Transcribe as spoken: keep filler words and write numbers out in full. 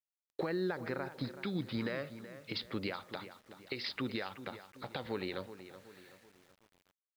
quella gratitudine è studiata, è studiata a tavolino.